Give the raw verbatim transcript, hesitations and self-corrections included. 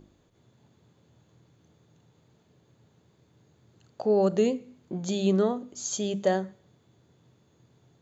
коды дино сита